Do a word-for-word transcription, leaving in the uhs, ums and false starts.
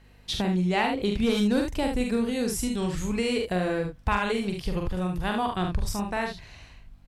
familiale. Et puis il y a une autre catégorie aussi dont je voulais euh, parler, mais qui représente vraiment un pourcentage